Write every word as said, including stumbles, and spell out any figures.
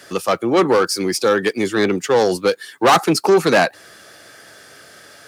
the fucking woodworks, and we started getting these random trolls. But Rokfin's cool for that.